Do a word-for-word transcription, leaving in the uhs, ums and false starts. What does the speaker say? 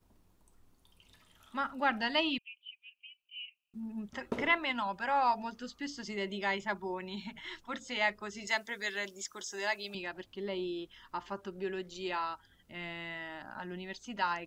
Ma guarda, lei principalmente, mm, t- creme no, però molto spesso si dedica ai saponi. Forse è così sempre per il discorso della chimica, perché lei ha fatto biologia eh, all'università